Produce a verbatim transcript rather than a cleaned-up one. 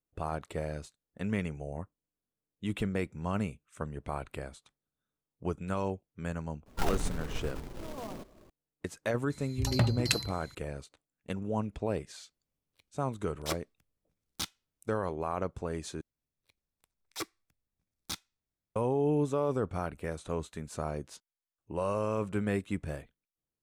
podcast, and many more, you can make money from your podcast with no minimum listenership. It's everything you need to make a podcast in one place. Sounds good, right? There are a lot of places. Those other podcast hosting sites love to make you pay.